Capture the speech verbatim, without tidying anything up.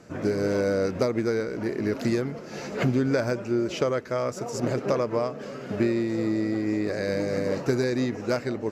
الدار البيضاء للقيم. الحمد لله هذه الشراكه ستسمح للطلبه بتدريب داخل